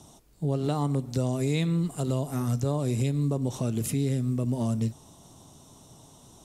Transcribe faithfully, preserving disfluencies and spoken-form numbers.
واللعن الدائم على أعدائهم ومخالفيهم ومعاندهم.